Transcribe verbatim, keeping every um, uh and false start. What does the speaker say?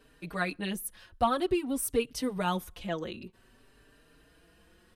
greatness, Barnaby will speak to Ralph Kelly.